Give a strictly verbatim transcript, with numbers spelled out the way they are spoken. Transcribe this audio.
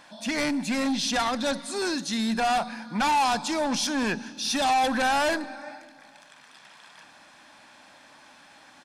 天天想着自己的，那就是小人。